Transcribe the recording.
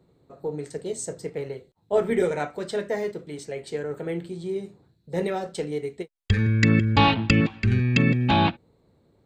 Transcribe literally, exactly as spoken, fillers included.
आपको मिल सके सबसे पहले। और वीडियो अगर आपको अच्छा लगता है तो प्लीज़ लाइक, शेयर और कमेंट कीजिए। धन्यवाद। चलिए देखते